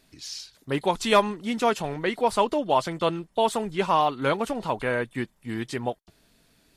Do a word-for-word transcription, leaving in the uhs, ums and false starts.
美國之音現在從美國首都華盛頓播送以下兩個鐘頭嘅粵語節目。